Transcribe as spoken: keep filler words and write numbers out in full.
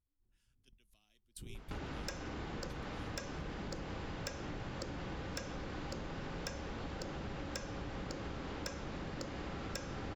the divide between